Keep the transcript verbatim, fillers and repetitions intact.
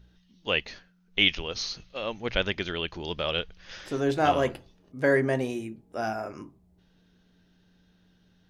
like ageless, um, which I think is really cool about it. So there's not um, like very many um,